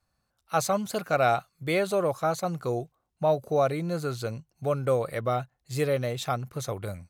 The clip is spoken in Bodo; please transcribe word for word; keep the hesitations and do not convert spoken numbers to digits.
आसाम सोरखारा बे जर'खा सानखौ मावख'आरि नोजोरजों बन्द एबा जिरायनाय सान फोसावदों।